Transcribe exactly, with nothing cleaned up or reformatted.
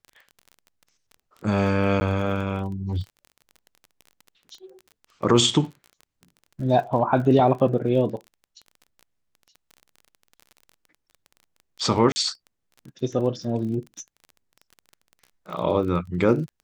آه... ارسطو. لا، هو حد ليه علاقة بالرياضة. فيثاغورس. فيثاغورس مظبوط. اه ده بجد.